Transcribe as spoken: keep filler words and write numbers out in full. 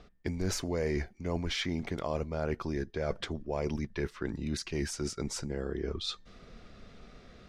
In this way, no machine can automatically adapt to widely different use cases and scenarios.